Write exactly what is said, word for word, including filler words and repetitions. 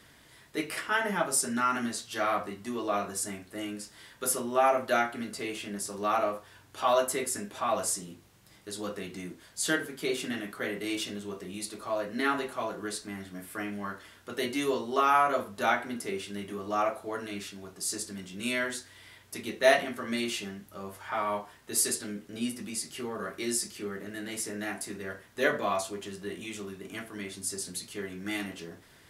They kind of have a synonymous job. They do a lot of the same things, but it's a lot of documentation. It's a lot of politics and policy is what they do. Certification and accreditation is what they used to call it. Now they call it risk management framework, but they do a lot of documentation. They do a lot of coordination with the system engineers to get that information of how the system needs to be secured or is secured, and then they send that to their, their boss, which is the, usually the information system security manager.